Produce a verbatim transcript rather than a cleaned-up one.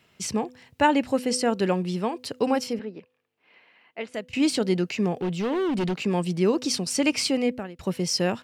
par les professeurs de langue vivante au mois de février. Elle s'appuie sur des documents audio ou des documents vidéo qui sont sélectionnés par les professeurs